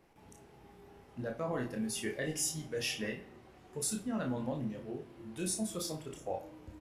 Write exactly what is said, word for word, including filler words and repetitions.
La parole est à Monsieur Alexis Bachelet, pour soutenir l'amendement numéro deux cent soixante-trois.